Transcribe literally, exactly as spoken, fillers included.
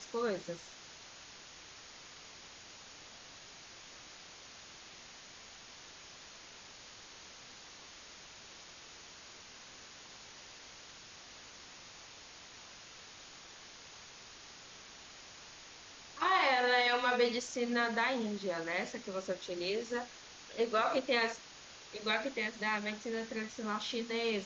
coisas. Ah, ela é uma medicina da Índia, né? Essa que você utiliza. Igual que tem as, igual que tem as da medicina tradicional chinesa.